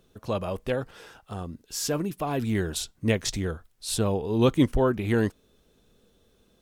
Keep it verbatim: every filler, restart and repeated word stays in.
club out there. Um, seventy-five years next year. So looking forward to hearing